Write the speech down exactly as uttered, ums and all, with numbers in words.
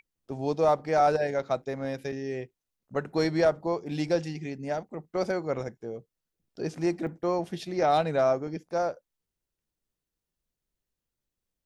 तो वो तो आपके आ जाएगा खाते में से ये, बट कोई भी आपको इलीगल चीज खरीदनी है आप क्रिप्टो से कर सकते हो। तो इसलिए क्रिप्टो ऑफिशियली आ नहीं रहा, क्योंकि इसका